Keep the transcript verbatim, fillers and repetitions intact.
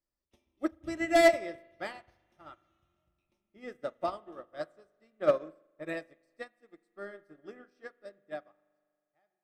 With me today is Matt Tommy. He is the founder of S S D Knows and has extensive experience in leadership and DevOps.